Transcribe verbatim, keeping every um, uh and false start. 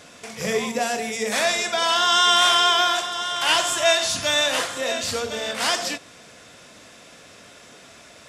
حیدری هیبت از عشق دل شده مجنون.